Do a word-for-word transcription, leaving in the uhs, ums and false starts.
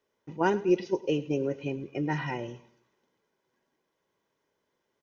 One beautiful evening with him in the hay.